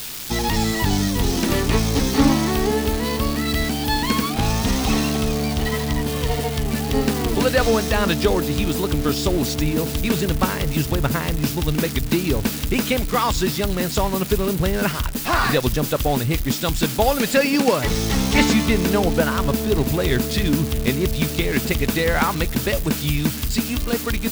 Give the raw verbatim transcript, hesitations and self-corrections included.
Well, the devil went down to Georgia. He was looking for soul steel. He was in a bind. He was way behind. He was willing to make a deal. He came across this young man sawing on the fiddle and playing it hot. hot. The devil jumped up on the hickory stump, said, "Boy, let me tell you what. Guess you didn't know, but I'm a fiddle player too. And if you care to take a dare, I'll make a bet with you. See, you play pretty good